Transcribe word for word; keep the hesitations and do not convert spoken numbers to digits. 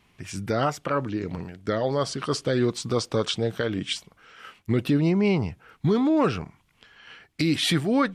Да, с проблемами, да, у нас их остается достаточное количество, но тем не менее мы можем. И сегодня